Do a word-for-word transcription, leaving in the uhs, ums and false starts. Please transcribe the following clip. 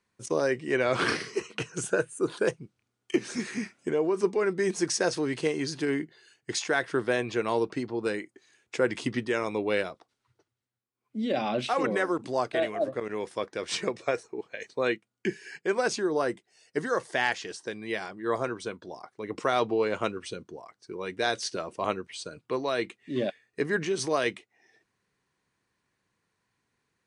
It's like, you know, because that's the thing. You know, what's the point of being successful if you can't use it to extract revenge on all the people that tried to keep you down on the way up? Yeah, sure. I would never block anyone for coming to a fucked up show, by the way. Like, unless you're like, if you're a fascist, then yeah, you're one hundred percent blocked. Like a Proud Boy, one hundred percent blocked. Like that stuff, one hundred percent. But like, yeah, if you're just like,